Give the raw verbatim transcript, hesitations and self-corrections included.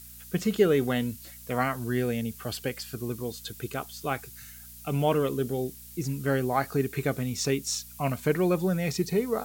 particularly when there aren't really any prospects for the Liberals to pick up. Like, a moderate Liberal isn't very likely to pick up any seats on a federal level in the A C T, right?